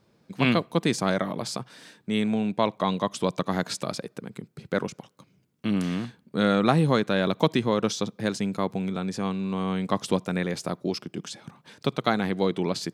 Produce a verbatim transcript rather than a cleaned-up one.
vaikka mm. kotisairaalassa, niin mun palkka on kaksituhattakahdeksansataaseitsemänkymmentä peruspalkka. Mm-hmm. Lähihoitajalla kotihoidossa Helsingin kaupungilla niin se on noin kaksituhattaneljäsataakuusikymmentäyksi euroa. Totta kai näihin voi tulla sit